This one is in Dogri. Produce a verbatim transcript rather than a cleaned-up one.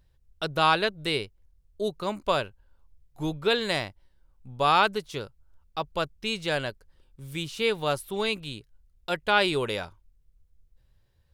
अदालत दे हुकम पर गूगल नै बाद इच आपत्तिजनक विशे-वस्तुएं गी हटाई ओड़ेआ।